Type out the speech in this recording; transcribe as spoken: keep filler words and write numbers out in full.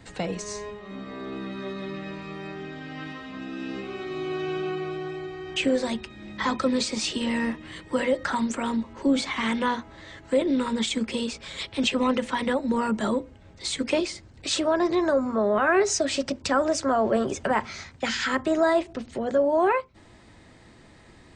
face. She was like, how come this is here? Where did it come from? Who's Hannah? Written on the suitcase. And she wanted to find out more about the suitcase. She wanted to know more so she could tell the Small Wings about the happy life before the war.